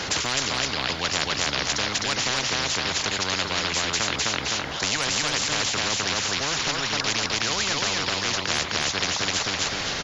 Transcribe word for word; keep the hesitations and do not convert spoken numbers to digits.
timeline of what happens and what happens if the coronavirus returns. The U S has passed a roughly four hundred eighty billion dollars relief package that includes